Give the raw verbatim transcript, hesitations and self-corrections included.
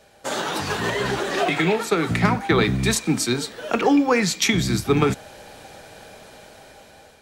He can also calculate distances and always chooses the most